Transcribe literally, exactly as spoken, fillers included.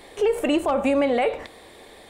free for women-led